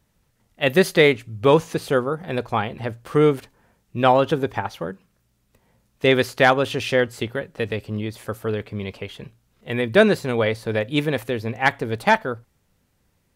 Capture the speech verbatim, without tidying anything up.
At this stage, both the server and the client have proved knowledge of the password. They've established a shared secret that they can use for further communication. And they've done this in a way so that even if there's an active attacker,